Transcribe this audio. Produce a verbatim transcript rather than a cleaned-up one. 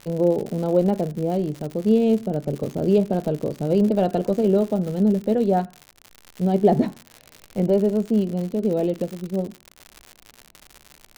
tengo una buena cantidad y saco diez para tal cosa, diez para tal cosa, veinte para tal cosa y luego cuando menos lo espero ya no hay plata. Entonces eso sí, me han dicho que igual el plazo fijo